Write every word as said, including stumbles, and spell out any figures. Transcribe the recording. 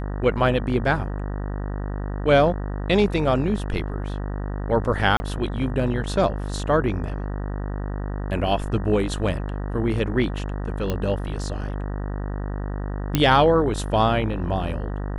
What might it be about? Well, anything on newspapers, or perhaps what you've done yourself, starting them. And off the boys went, for we had reached the Philadelphia side. The hour was fine and mild,